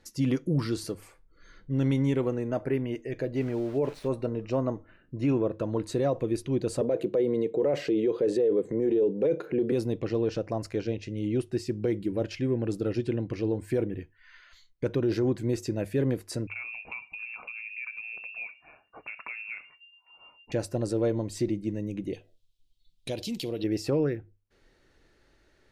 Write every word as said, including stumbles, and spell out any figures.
в стиле ужасов, номинированный на премии Academy Award, созданный Джоном Дилвортом. Мультсериал повествует о собаке по имени Кураж и ее хозяевах Мюриэл Бек, любезной пожилой шотландской женщине, и Юстасе Бегги, ворчливом и раздражительном пожилом фермере, которые живут вместе на ферме в центре, часто называемом «середина нигде». Картинки вроде веселые.